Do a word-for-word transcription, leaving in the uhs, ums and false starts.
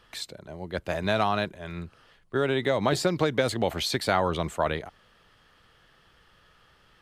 and we'll get the net on it and be ready to go. My son played basketball for six hours on Friday.